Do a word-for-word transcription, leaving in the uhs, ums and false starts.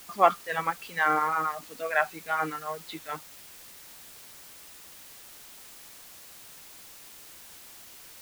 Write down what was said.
Forte la macchina fotografica analogica.